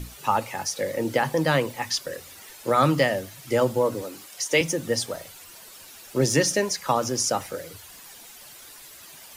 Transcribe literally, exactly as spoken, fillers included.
podcaster and death and dying expert, Ramdev Dale Borglum, states it this way: resistance causes suffering.